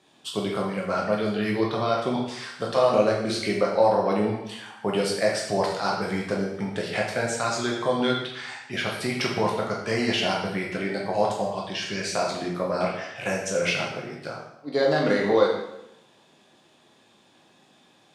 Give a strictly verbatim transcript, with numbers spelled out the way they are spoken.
amire már nagyon régóta váltunk, de talán a legbüszkébbek arra vagyunk, hogy az export árbevételünk mintegy hetven százalékkal nőtt, és a cégcsoportnak a teljes árbevételének a hatvanhat egész öt százaléka már rendszeres árbevétel. Ugye nemrég volt